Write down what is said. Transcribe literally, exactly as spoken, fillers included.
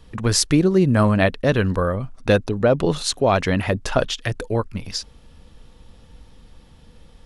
It was speedily known at Edinburgh that the rebel squadron had touched at the Orkneys.